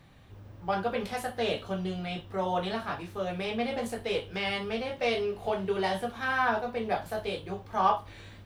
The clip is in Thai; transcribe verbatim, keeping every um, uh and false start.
บอลก็เป็นแค่สเตจคนหนึ่งในโปรนี่แหละค่ะพี่เฟิร์นไม่ไม่ได้เป็นสเตจแมนไม่ได้เป็นคนดูแลเสื้อผ้าก็เป็นแบบสเตจยกพร็อพ